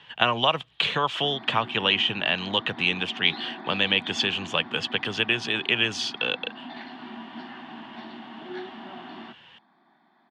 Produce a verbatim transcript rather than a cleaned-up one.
and a lot of careful calculation and look at the industry when they make decisions like this, because it is it, it is uh,